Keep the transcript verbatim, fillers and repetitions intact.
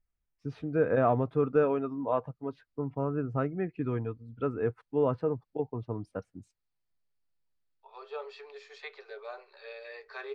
Siz şimdi e, amatörde oynadım, A takıma çıktım falan dediniz. Hangi mevkide oynuyordunuz? Biraz e, futbol açalım, futbol konuşalım isterseniz. Hocam şimdi şu şekilde ben e, kariyer